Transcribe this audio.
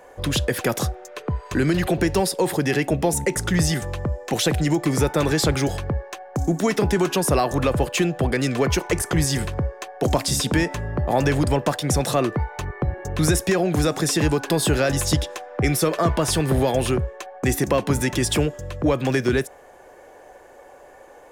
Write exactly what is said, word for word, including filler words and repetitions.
Touche F quatre. Le menu compétences offre des récompenses exclusives pour chaque niveau que vous atteindrez chaque jour. Vous pouvez tenter votre chance à la roue de la fortune pour gagner une voiture exclusive. Pour participer, rendez-vous devant le parking central. Nous espérons que vous apprécierez votre temps sur Realistic et nous sommes impatients de vous voir en jeu. N'hésitez pas à poser des questions ou à demander de l'aide.